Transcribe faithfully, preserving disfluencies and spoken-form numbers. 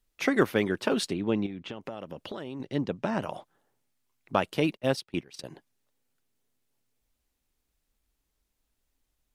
Trigger Finger Toasty When You Jump Out of a Plane into Battle by Kate S. Peterson.